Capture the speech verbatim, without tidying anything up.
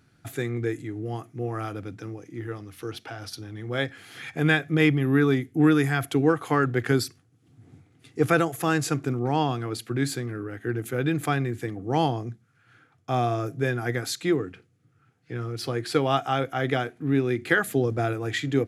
thing that you want more out of it than what you hear on the first pass in any way. And that made me really, really have to work hard, because if I don't find something wrong, I was producing a record, if I didn't find anything wrong, uh, then I got skewered. You know, it's like, so I, I, I got really careful about it. Like, she'd do a